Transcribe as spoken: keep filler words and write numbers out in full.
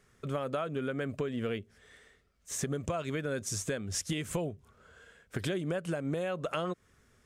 Notre vendeur ne l'a même pas livré. C'est même pas arrivé dans notre système, ce qui est faux. Fait que là, ils mettent la merde entre